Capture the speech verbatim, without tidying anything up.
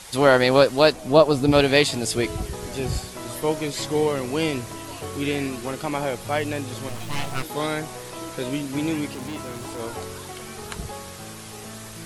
Where I mean, what what what was the motivation this week? Just, just focus, score, and win. We didn't want to come out here fighting, and just want to have fun because we we knew we could beat them. So.